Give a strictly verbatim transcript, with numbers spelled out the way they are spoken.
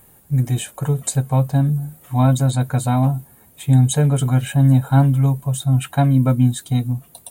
gdyż wkrótce potem władza zakazała siejącego zgorszenie handlu posążkami Babińskiego.